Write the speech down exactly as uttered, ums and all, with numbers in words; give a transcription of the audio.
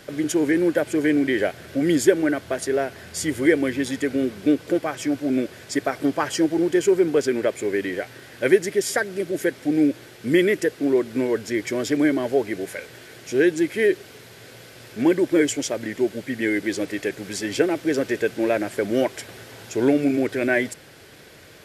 Vient sauver nous, t'a sauvé nous déjà. Pour misère moi n'a passé là, si vraiment Jésus était gon compassion pour nous, c'est pas compassion pour nous te sauver, mais c'est nous t'a sauvé déjà. Ça veut dire que ça qui pour faire pour nous mener tête dans notre direction, c'est moi m'envoie qui pour faire. Je veux dire que moi dois prendre responsabilité pour bien représenter tête tout parce que j'en ai présenté tête nous là n'a fait honte. Selon mon montre en Haïti